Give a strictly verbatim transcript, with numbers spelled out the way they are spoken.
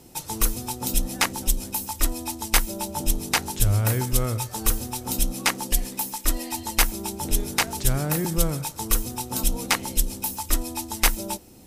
Jiva, Jiva.